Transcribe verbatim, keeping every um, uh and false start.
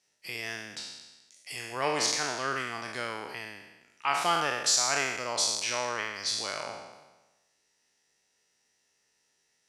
and and we're always kind of learning on the go, and I find that exciting but also jarring as well.